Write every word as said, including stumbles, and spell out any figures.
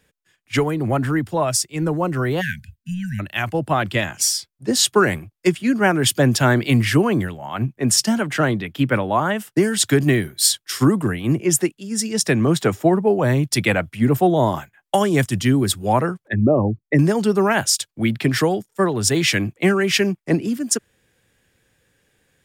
Join Wondery Plus in the Wondery app or on Apple Podcasts. This spring, if you'd rather spend time enjoying your lawn instead of trying to keep it alive, there's good news. TruGreen is the easiest and most affordable way to get a beautiful lawn. All you have to do is water and mow, and they'll do the rest. Weed control, fertilization, aeration, and even some